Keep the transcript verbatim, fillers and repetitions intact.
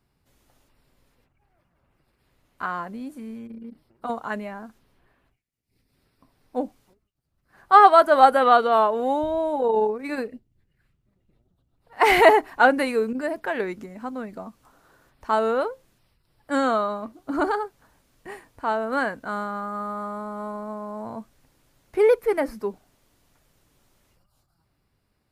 아니지. 어, 아니야. 어. 아, 맞아, 맞아, 맞아. 오, 이거, 아, 근데 이거 은근 헷갈려, 이게, 하노이가. 다음, 응. 다음은, 어, 필리핀의 수도.